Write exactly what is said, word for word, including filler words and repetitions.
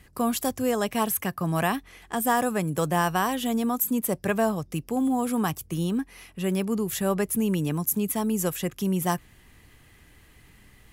konštatuje lekárska komora a zároveň dodáva, že nemocnice prvého typu môžu mať tým, že nebudú všeobecnými nemocnicami so všetkými zákonmi.